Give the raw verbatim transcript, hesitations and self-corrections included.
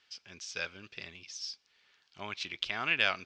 and seven pennies. I want you to count it out and